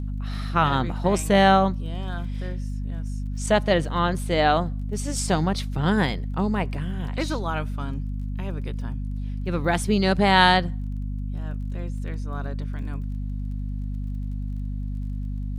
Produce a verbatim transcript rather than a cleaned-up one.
um, wholesale. Yeah, there's yes stuff that is on sale. This is so much fun. Oh my gosh, it's a lot of fun. I have a good time. You have a recipe notepad. Yeah, there's there's a lot of different note.